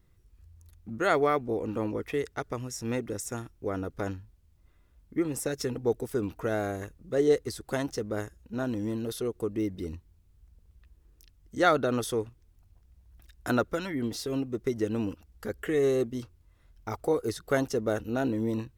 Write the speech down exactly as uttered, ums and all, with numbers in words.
Bere a wɔabɔ ndɔnwɔtwe apam ho sema aduasa wɔ anɔpa no, wim nsakyere no bɔ kɔ fam koraa bɛyɛ esukwan kyɛba na ne nwin no so rekɔ do ebien. Yaw da no so, anɔpa no wiemhyɛn no bɛpagya no mu kakraa bi akɔ esukwan kyɛba na ne nwin